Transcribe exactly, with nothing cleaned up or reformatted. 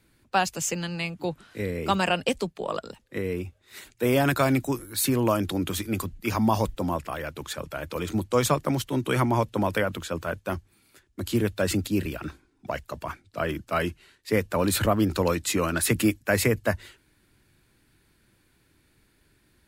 päästä sinne niin kuin kameran etupuolelle. Ei. Ei ainakaan niin kuin silloin tuntuisi niin kuin ihan mahdottomalta ajatukselta, että olisi. Mutta toisaalta musta tuntuu ihan mahdottomalta ajatukselta, että mä kirjoittaisin kirjan vaikkapa. Tai, tai se, että olisi ravintoloitsijoina. Sekin, tai se, että